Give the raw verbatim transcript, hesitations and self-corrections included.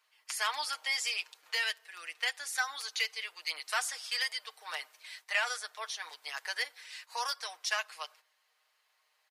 Само за тези девет приоритета, само за четири години. Това са хиляди документи. Трябва да започнем от някъде. Хората очакват